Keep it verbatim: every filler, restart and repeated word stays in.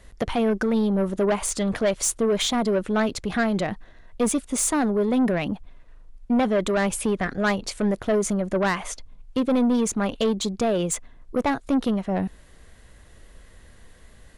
The pale gleam over the western cliffs threw a shadow of light behind her, as if the sun were lingering. Never do I see that light from the closing of the west, even in these my aged days, without thinking of her.